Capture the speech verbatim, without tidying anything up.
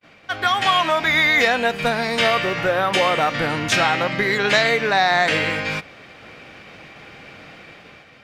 I don't wanna be anything other than what I've been trying to be lately.